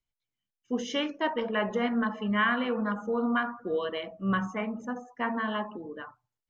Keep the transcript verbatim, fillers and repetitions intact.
Fu scelta per la gemma finale una forma a cuore, ma senza scanalatura.